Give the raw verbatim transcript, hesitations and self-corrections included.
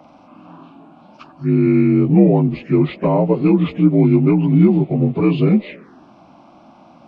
E no ônibus que eu estava, eu distribuí o meu livro como um presente.